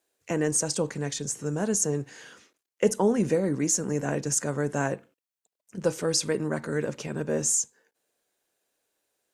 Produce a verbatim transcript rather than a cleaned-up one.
and ancestral connections to the medicine, it's only very recently that I discovered that the first written record of cannabis